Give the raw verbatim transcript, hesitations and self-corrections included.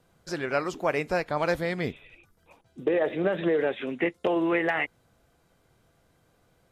celebrar los cuarenta de Cámara F M? Ve, hace una celebración de todo el año.